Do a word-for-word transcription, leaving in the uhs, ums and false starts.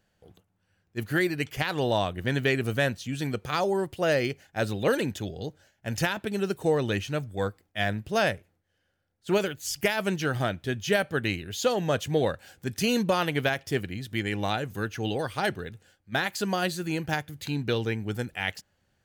They've created a catalog of innovative events using the power of play as a learning tool and tapping into the correlation of work and play. So whether it's Scavenger Hunt to Jeopardy or so much more, the team bonding of activities, be they live, virtual, or hybrid, maximizes the impact of team building with an access.